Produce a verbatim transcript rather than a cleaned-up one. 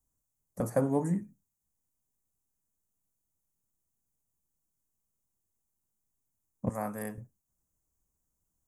انت بتحب بابجي؟ ولا اعدادي؟